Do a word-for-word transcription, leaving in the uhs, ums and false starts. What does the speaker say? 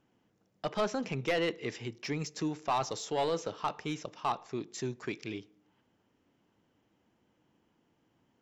A person can get it if he drinks too fast or swallows a hard piece of hard food too quickly.